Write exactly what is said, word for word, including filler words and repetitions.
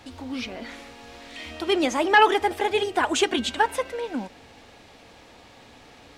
Kůže. To by mě zajímalo, kde ten Freddy lítá. Už je pryč dvacet minut.